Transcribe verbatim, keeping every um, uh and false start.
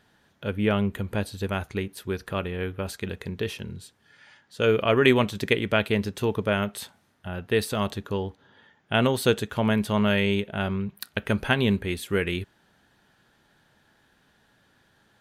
of young competitive athletes with cardiovascular conditions. So I really wanted to get you back in to talk about uh, this article, and also to comment on a um, a companion piece, really.